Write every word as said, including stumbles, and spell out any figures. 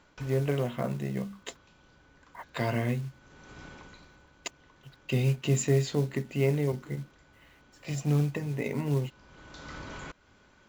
bien relajante. Y yo, ah, caray, ¿qué? ¿Qué es eso? ¿Qué tiene o qué? Es que no entendemos.